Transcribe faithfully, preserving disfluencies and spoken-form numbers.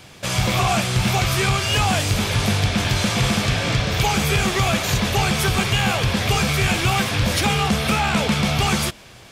Fight, fight for your life. Fight for your rights. Fight to the now. Fight for your life. Cannot